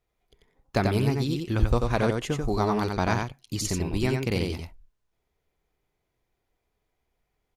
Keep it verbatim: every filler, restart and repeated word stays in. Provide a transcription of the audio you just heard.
También allí los dos jarochos jugaban al parar y se movían querellas.